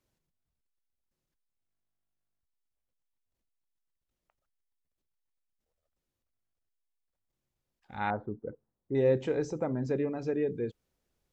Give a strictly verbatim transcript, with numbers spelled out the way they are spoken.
Ah, súper. Y de hecho, esta también sería una serie de